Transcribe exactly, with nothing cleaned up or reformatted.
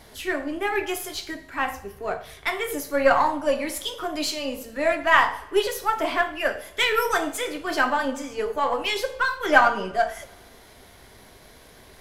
True, we never get such good price before. And this is for your own good. Your skin condition is very bad. We just want to help you. 但如果你自己不想帮你自己的话，我们也是帮不了你的。